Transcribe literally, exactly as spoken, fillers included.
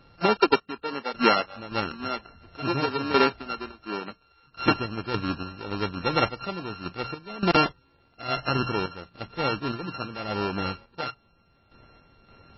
molto perché poi ne parliamo. No, no, no. Comunque per me resta una delusione. Sì, abbiamo capito, abbiamo capito. Allora facciamo così, procediamo a, a ripresa, ok? Quindi cominciamo dalla Roma.